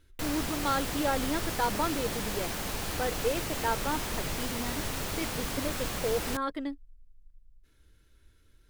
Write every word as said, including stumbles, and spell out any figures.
पूर्व मालकी आह्लियां कताबां बेचदी ऐ पर एह् कताबां फट्टी दियां न ते दिक्खने च खौफनाक न।